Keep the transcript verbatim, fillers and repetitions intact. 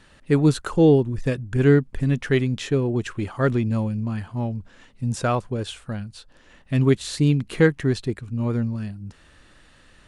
It was cold with that bitter, penetrating chill which we hardly know in my home in southwest France, and which seemed characteristic of northern lands.